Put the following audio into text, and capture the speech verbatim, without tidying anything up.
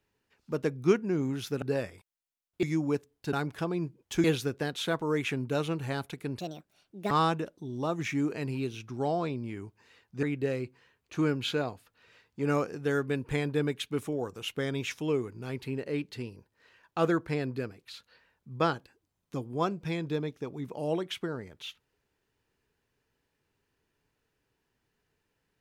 But the good news that today you with today I'm coming to is that that separation doesn't have to continue. God loves you, and He is drawing you every day to Himself. You know, there have been pandemics before, the Spanish flu in nineteen eighteen, other pandemics. But the one pandemic that we've all experienced